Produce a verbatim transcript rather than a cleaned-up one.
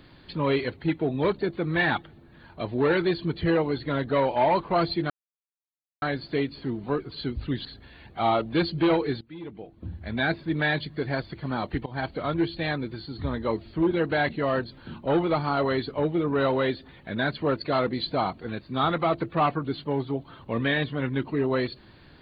If people looked at the map of where this material is going to go all across the United States through, through uh, this bill is beatable, and that's the magic that has to come out. People have to understand that this is going to go through their backyards, over the highways, over the railways, and that's where it's got to be stopped. And it's not about the proper disposal or management of nuclear waste.